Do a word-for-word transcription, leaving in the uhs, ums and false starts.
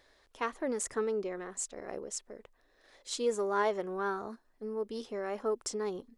"Catherine is coming, dear master," I whispered. "She is alive and well, and will be here, I hope, tonight.